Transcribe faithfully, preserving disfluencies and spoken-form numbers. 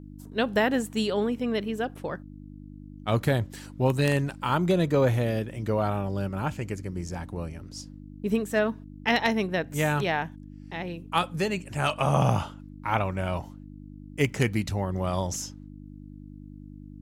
Nope, that is the only thing that he's up for. Okay. Well, then I'm going to go ahead and go out on a limb, and I think it's going to be Zach Williams. You think so? I, I think that's... Yeah. Yeah. I. Uh, then it, now, uh, I don't know. It could be Torrin Wells.